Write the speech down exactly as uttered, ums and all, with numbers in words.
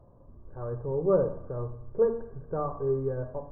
how it all works. So click to start the uh,